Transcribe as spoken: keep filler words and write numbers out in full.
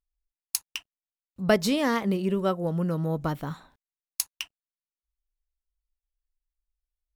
Bhajia nĩ irugagwo mũno Mombatha.